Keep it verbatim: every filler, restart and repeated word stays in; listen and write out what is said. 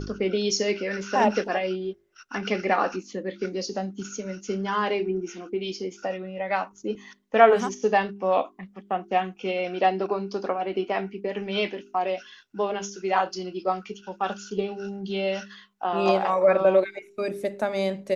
molto felice, che onestamente Certo. farei anche a gratis perché mi piace tantissimo insegnare, quindi sono felice di stare con i ragazzi, però allo Ah, stesso tempo è importante anche, mi rendo conto, trovare dei tempi per me, per fare boh, una stupidaggine, dico anche tipo farsi le unghie, Sì, eh, no, guarda, lo ecco. capisco perfettamente.